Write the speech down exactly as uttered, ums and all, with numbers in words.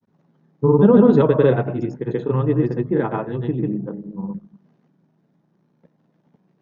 Numerose opere artistiche sono di essa ispirate e utilizzano il nome.